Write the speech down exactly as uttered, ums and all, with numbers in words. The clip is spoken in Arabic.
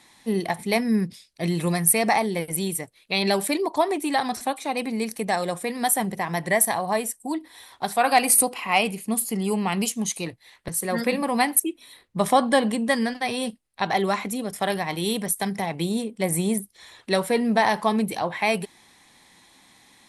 الافلام الرومانسيه بقى اللذيذه، يعني لو فيلم كوميدي لا ما اتفرجش عليه بالليل كده، او لو فيلم مثلا بتاع مدرسه او هاي سكول اتفرج عليه الصبح عادي في نص اليوم، ما عنديش مشكله. بس لو فيلم رومانسي بفضل جدا ان انا ايه ابقى لوحدي بتفرج عليه بستمتع بيه لذيذ. لو فيلم بقى كوميدي او حاجه